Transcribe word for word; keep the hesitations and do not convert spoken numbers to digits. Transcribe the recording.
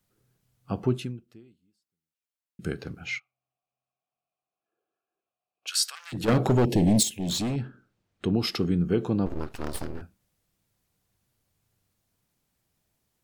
а потім ти питимеш. Чи стане дякувати він слузі, тому що він виконав наказане?